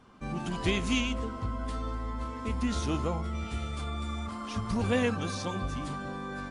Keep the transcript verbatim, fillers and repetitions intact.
où tout est vide et décevant, je pourrais me sentir